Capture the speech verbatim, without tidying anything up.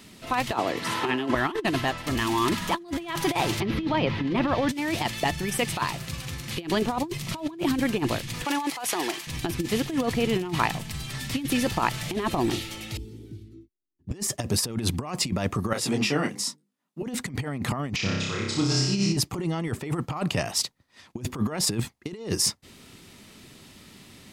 five dollars. I know where I'm going to bet from now on. Download the app today and see why it's never ordinary at Bet three sixty-five. Gambling problem? Call one eight hundred gambler. twenty-one plus only. Must be physically located in Ohio. T and C's apply. In-app only. This episode is brought to you by Progressive Insurance. What if comparing car insurance rates was as easy as putting on your favorite podcast? With Progressive, it is.